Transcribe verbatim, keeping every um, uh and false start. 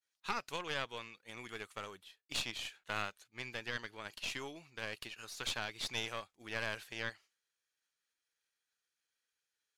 Hát valójában én úgy vagyok vele, hogy is-is. Tehát minden gyermekban egy kis jó, de egy kis rosszaság is néha úgy elelfér.